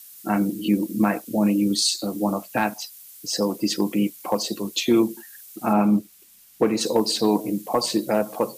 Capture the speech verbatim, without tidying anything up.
um, you might want to use uh, one of that. So this will be possible too. Um, what is also impossible, uh, po